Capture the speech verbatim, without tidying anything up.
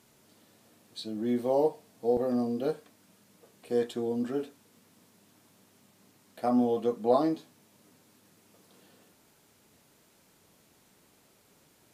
It's a Revo over and under K two hundred camo duck blind.